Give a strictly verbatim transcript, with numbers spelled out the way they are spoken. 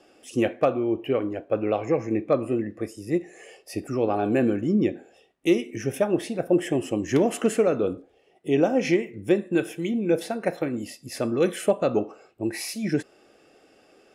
S'il n'y a pas de hauteur, il n'y a pas de largeur, je n'ai pas besoin de lui préciser, c'est toujours dans la même ligne. Et je ferme aussi la fonction somme. Je vais voir ce que cela donne. Et là, j'ai vingt-neuf mille neuf cent quatre-vingt-dix. Il semblerait que ce soit pas bon. Donc si je